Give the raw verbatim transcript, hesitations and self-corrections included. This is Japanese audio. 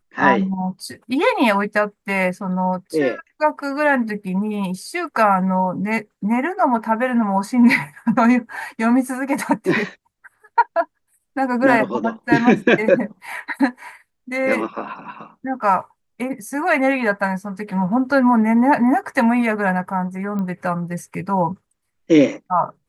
あはい。の、ち家に置いてあって、その、中ええ。学ぐらいの時に、一週間、あの、ね、寝るのも食べるのも惜しんで、あの、よ読み続けたっていう、なんかぐらいハなるほど。マっちゃいまして。やはで、ははは。なんか、え、すごいエネルギーだったんです、その時もう本当にもう寝な、寝なくてもいいやぐらいな感じで読んでたんですけど、ええ。